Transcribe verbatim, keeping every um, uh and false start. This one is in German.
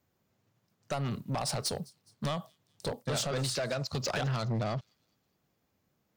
dann war es halt so. Ne? So, das ja, halt wenn ich da ganz kurz einhaken ja. darf.